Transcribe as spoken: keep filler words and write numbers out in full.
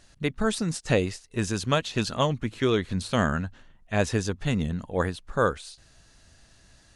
A person's taste is as much his own peculiar concern as his opinion or his purse.